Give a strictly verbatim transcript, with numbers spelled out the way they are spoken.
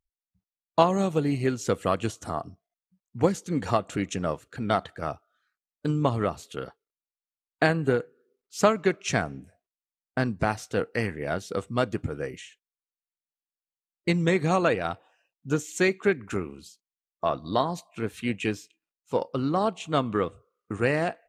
Aravalli Hills of Rajasthan, Western Ghat region of Karnataka and Maharashtra, and the Sargat Chand and Bastar areas of Madhya Pradesh. In Meghalaya, the sacred groves are last refuges for a large number of rare